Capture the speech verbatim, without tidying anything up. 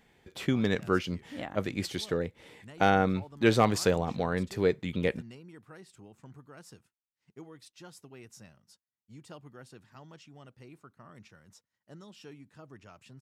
two-minute version yeah. of the Easter story. Um, there's obviously a lot more into it. You can get the Name Your Price tool from Progressive. It works just the way it sounds. You tell Progressive how much you want to pay for car insurance, and they'll show you coverage options